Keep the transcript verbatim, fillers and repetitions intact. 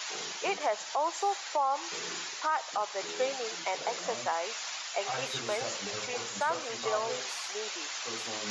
It has also formed part of the training and exercise engagements between some regional navies.